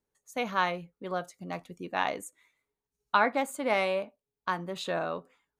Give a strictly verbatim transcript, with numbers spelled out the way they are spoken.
say hi. We love to connect with you guys. Our guest today on the show